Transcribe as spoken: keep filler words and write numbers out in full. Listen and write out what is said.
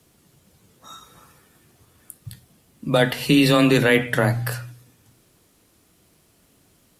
But he's on the right track.